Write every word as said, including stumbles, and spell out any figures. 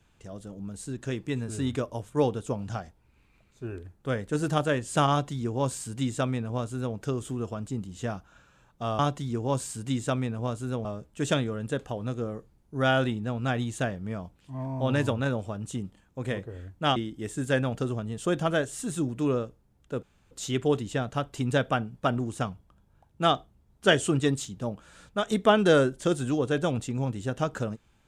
调整，我们是可以变成是一个 off road 的状态。是，对，就是它在沙地或石地上面的话，是这种特殊的环境底下，呃，沙地或石地上面的话是这种，呃，就像有人在跑那个 rally 那种耐力赛，有没有？哦，哦那种那种环境 ，OK， okay 那也是在那种特殊环境，所以它在四十五度的的斜坡底下，它停在半半路上，那再瞬间启动。那一般的车子如果在这种情况底下，它可能